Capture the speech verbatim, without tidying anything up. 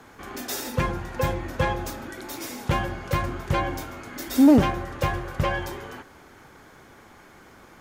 Loop.